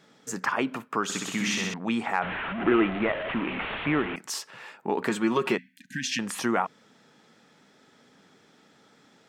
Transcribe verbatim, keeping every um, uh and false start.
It's a type of persecution we have really yet to experience. Well, because we look at Christians throughout